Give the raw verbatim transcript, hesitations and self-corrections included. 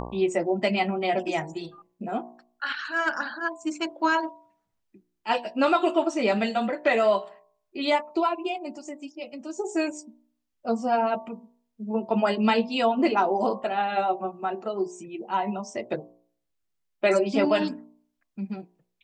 y según tenían un Airbnb, ¿no? Ajá, ajá, sí sé cuál. Al- No me acuerdo cómo se llama el nombre, pero y actúa bien, entonces dije, entonces es, o sea, p- como el mal guión de la otra, mal producido, ay, no sé, pero, pero dije, bueno, Sí, ujú.